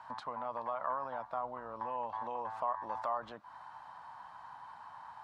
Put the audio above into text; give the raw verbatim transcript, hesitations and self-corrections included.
to another level. Early, I thought we were a little, little lethargic.